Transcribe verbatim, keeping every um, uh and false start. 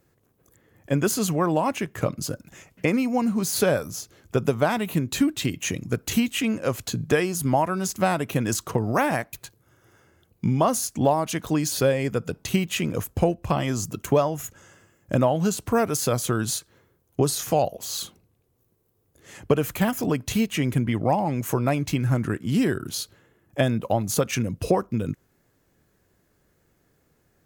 And this is where logic comes in. Anyone who says that the Vatican two teaching, the teaching of today's modernist Vatican, is correct, must logically say that the teaching of Pope Pius the twelfth and all his predecessors was false. But if Catholic teaching can be wrong for nineteen hundred years, and on such an important and